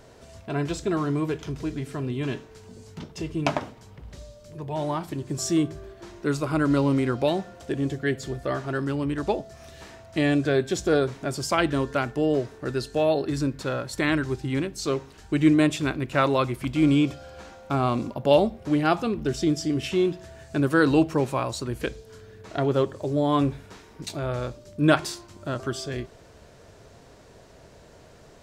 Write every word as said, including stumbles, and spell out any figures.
And I'm just going to remove it completely from the unit, taking the ball off, and you can see there's the one hundred millimeter ball that integrates with our one hundred millimeter bowl. And uh, just a, as a side note, that bowl or this ball isn't uh, standard with the unit, so we do mention that in the catalog. If you do need um, a ball, we have them. They're C N C machined, and they're very low profile, so they fit uh, without a long uh, nut uh, per se.